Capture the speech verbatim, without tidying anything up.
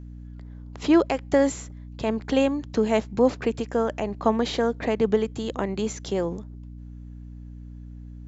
Few actors can claim to have both critical and commercial credibility on this scale.